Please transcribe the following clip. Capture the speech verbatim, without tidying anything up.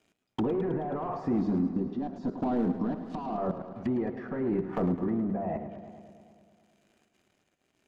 Later that offseason, the Jets acquired Brett Favre via trade from Green Bay.